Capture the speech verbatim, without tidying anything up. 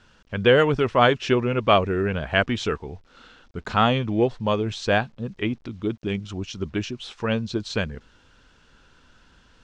And there, with her five children about her in a happy circle, the kind wolf-mother sat and ate the good things which the bishop's friends had sent him.